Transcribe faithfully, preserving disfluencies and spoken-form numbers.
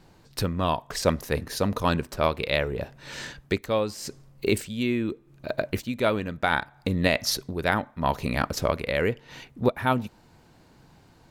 to mark something, some kind of target area, because if you uh, if you go in and bat in nets without marking out a target area, how do you